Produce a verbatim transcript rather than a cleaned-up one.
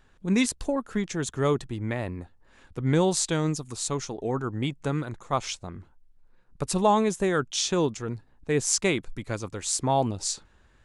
When these poor creatures grow to be men, the millstones of the social order meet them and crush them. But so long as they are children, they escape because of their smallness.